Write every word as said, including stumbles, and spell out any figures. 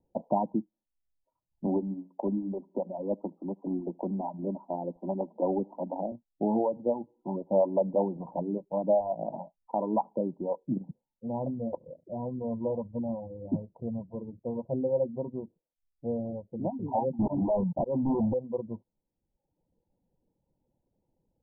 بتاعتي وكل الجمعيات والفلوس اللي كنا عاملينها علشان انا اتجوز خدها، وهو اتجوز وما شاء الله اتجوز وخلف، وانا على الله حكايتي اهو. يا عم يا عم والله ربنا هيكرمك برضه. طب خلي بالك برضه في لا يا الحاجات عم دي والله الحاجات دي قدام برضه